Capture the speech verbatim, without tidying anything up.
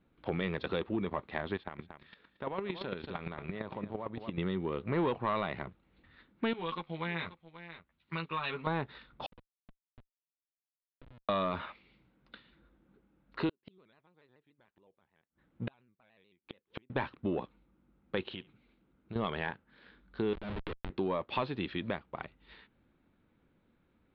ผมเองอาจจะเคยพูดในพอดแคสต์ด้วยซ้ำแต่ว่ารีเสิร์ชหลังๆเนี่ยคนพบว่าวิธีนี้ไม่เวิร์กไม่เวิร์กเพราะอะไรครับไม่เวิร์กก็เพราะว่ามันกลายเป็นว่าเอ่อคือที่หัวหน้าตั้งใจใช้ฟีดแบ็กลบอะฮะดันไปเก็บฟีดแบ็กบวกไปคิดนึกออกไหมฮะคือดันไปเก็บตัว positive feedback ไป